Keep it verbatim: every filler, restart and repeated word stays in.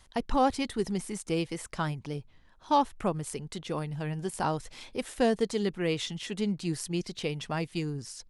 I parted with Missus Davis kindly, half promising to join her in the south if further deliberation should induce me to change my views.